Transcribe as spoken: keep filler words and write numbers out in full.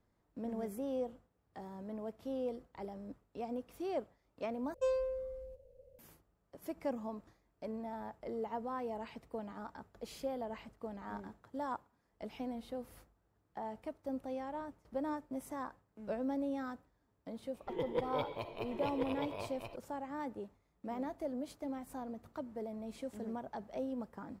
من وزير من وكيل على يعني كثير، يعني ما فكرهم ان العبايه راح تكون عائق، الشيله راح تكون عائق، لا الحين نشوف كابتن طيارات بنات نساء عمانيات، نشوف اطباء يداوموا نايت شيفت وصار عادي، معناته المجتمع صار متقبل انه يشوف المرأة باي مكان.